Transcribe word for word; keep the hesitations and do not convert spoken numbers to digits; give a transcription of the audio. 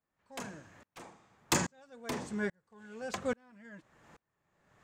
corner. There's other ways to make a corner. Let's go down here and